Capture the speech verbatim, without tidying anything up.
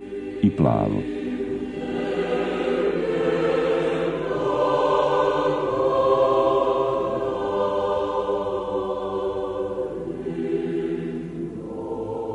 i plavo.